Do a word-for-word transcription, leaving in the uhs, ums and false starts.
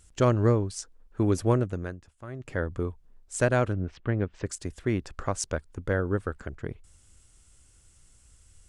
John Rose, who was one of the men to find Caribou, set out in the spring of sixty-three to prospect the Bear River country.